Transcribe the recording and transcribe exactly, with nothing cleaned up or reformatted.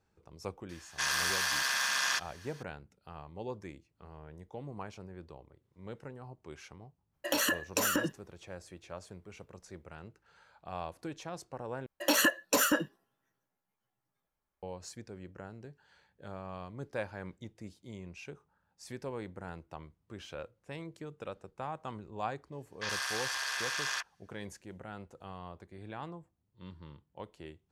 там за кулісами, моя біль. А, є бренд, а, молодий, а, нікому майже невідомий. Ми про нього пишемо. Журналіст витрачає свій час, він пише про цей бренд. А, в той час паралельно світові бренди. А, ми тегаємо і тих, і інших. Світовий бренд там пише «thank you», тра-та-та, там лайкнув, репост, щось. Український бренд а, такий глянув. Угу, окей.